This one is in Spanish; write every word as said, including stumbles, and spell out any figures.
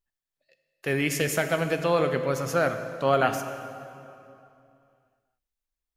Te dice exactamente todo lo que puedes hacer, todas las